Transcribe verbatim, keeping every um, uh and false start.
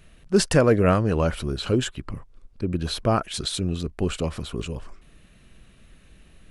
This telegram he left with his housekeeper to be dispatched as soon as the post office was open.